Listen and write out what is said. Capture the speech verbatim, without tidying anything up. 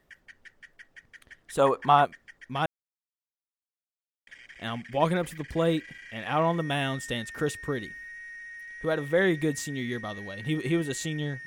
So my my and I'm walking up to the plate, and out on the mound stands Chris Pretty, who had a very good senior year, by the way. He he was a senior